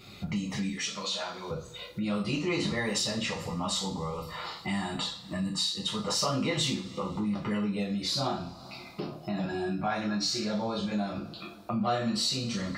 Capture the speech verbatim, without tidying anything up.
D three you're supposed to have it with. You know, D three is very essential for muscle growth, and and it's it's what the sun gives you, but we barely get any sun. And then vitamin C, I've always been a, a vitamin C drinker.